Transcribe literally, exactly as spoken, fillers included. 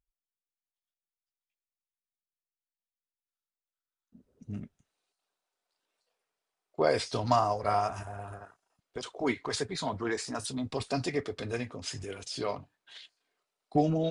Mm. Questo, Maura, eh, per cui queste qui sono due destinazioni importanti che puoi prendere in considerazione.